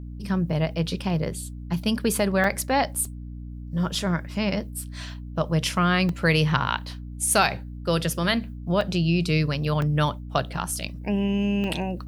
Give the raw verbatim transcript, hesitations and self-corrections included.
become better educators. I think we said we're experts. Not sure it fits, but we're trying pretty hard. So, gorgeous woman, what do you do when you're not podcasting? Mm,